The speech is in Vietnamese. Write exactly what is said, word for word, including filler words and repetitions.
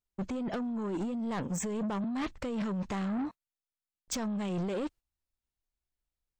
Đầu tiên ông ngồi yên lặng dưới bóng mát cây hồng táo. Trong ngày lễ